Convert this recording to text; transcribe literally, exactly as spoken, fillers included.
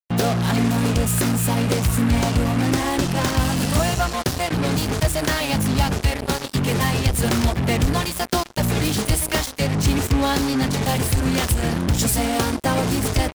ドアの入れ繊細ですね。どんな何か例えば持ってるのに出せないやつ、やってるのにいけないやつ、持ってるのに悟ったふりしてすかしてるうちに不安になっちゃったりするやつ。所詮あんたを傷つけ